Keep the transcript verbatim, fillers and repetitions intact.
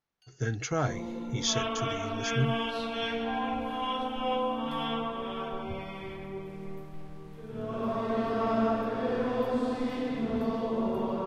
"Then try," he said to the Englishman.